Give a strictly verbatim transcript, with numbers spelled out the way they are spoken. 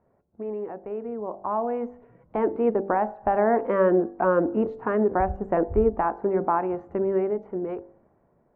meaning a baby will always empty the breast better, and um, each time the breast is emptied, that's when your body is stimulated to make